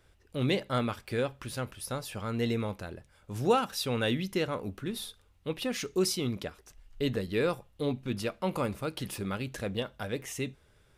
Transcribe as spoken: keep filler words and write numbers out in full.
On met un marqueur plus un plus un sur un élémental. Voir si on a huit terrains ou plus, on pioche aussi une carte. Et d'ailleurs, on peut dire encore une fois qu'il se marie très bien avec ces